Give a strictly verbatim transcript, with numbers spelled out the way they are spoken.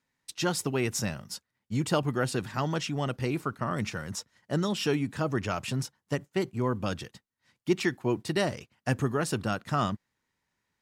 It's just the way it sounds. You tell Progressive how much you want to pay for car insurance, and they'll show you coverage options that fit your budget. Get your quote today at Progressive dot com.